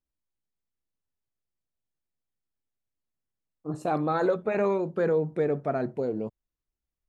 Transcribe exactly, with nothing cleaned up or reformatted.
O sea, malo, pero, pero, pero para el pueblo.